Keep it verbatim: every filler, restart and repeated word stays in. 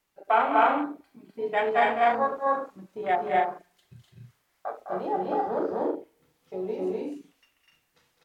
Paham, tidak ada kotor, tidak ada. Ini apa? Curi,